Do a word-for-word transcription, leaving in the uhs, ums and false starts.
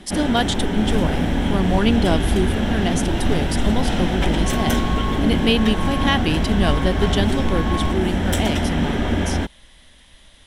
Still much to enjoy, for a mourning dove flew from her nest of twigs almost over Billy's head, and it made me quite happy to know that the gentle bird was brooding her eggs in my woods.